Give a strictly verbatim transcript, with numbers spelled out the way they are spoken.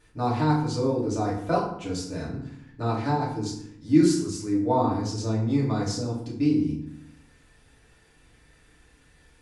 not half as old as I felt just then, not half as uselessly wise as I knew myself to be.